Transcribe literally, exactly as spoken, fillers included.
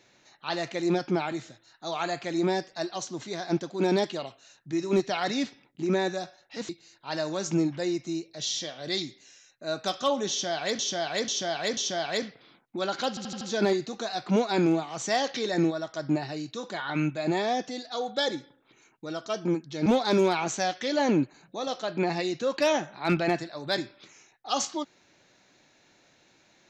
على كلمات معرفة أو على كلمات الأصل فيها أن تكون نكرة بدون تعريف. لماذا؟ حفظ على وزن البيت الشعري، كقول الشاعر شاعر شاعر شاعر ولقد جنيتك أكمؤا وعساقلا ولقد نهيتك عن بنات الأوبر. ولقد جنمؤا وعساقلا ولقد نهيتك عن بنات الأوبر. أصل